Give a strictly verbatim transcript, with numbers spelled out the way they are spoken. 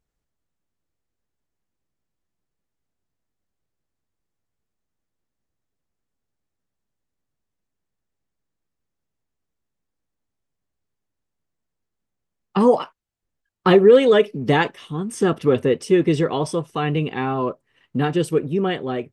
Oh, I really like that concept with it too, because you're also finding out not just what you might like,